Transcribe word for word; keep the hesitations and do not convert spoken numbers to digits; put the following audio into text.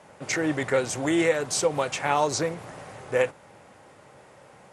Because we had so much housing that